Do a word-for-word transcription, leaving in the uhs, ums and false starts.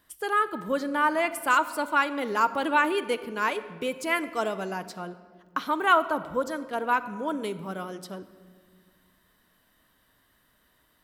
इस तरहक भोजनालयक साफ सफाइमे लापरवाही देखनाइ बेचैन करयवला छल आ हमरा ओतय भोजन करबाक मोन नहि भऽ रहल छल।